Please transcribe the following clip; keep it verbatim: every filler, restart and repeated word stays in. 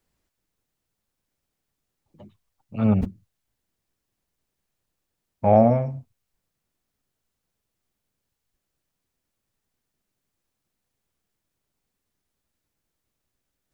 Hmm. Oh,